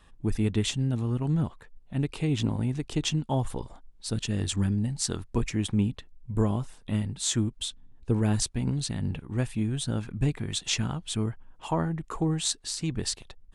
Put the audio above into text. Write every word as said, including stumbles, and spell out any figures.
with the addition of a little milk, and occasionally the kitchen offal, such as remnants of butcher's meat, broth, and soups, the raspings and refuse of bakers' shops, or hard, coarse sea biscuit,